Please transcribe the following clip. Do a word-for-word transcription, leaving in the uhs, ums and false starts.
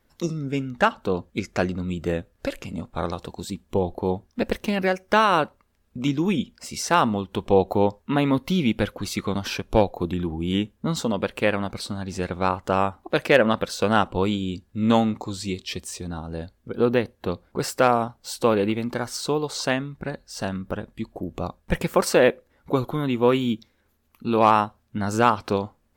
inventato il talidomide. Perché ne ho parlato così poco? Beh, perché in realtà di lui si sa molto poco, ma i motivi per cui si conosce poco di lui non sono perché era una persona riservata o perché era una persona poi non così eccezionale. Ve l'ho detto, questa storia diventerà solo sempre, sempre più cupa. Perché forse qualcuno di voi lo ha nasato